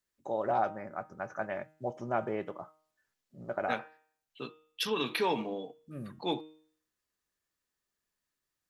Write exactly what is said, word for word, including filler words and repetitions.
こうラーメン、あとなんですかね、もつ鍋とか。だから、ちょうど今日も福岡